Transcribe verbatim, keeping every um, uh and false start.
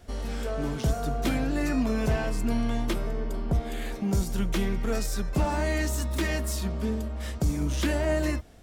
Может, и были мы разными, но с другим просыпаясь, ответь себе, неужели